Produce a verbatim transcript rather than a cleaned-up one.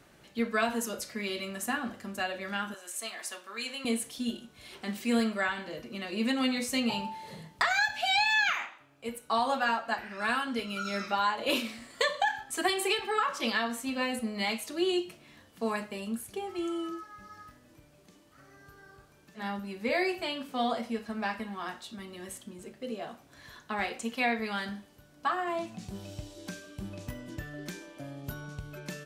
Your breath is what's creating the sound that comes out of your mouth as a singer. So breathing is key, and feeling grounded. You know, even when you're singing, up here, it's all about that grounding in your body. So thanks again for watching. I will see you guys next week for Thanksgiving. And I will be very thankful if you'll come back and watch my newest music video. All right, take care everyone. Bye.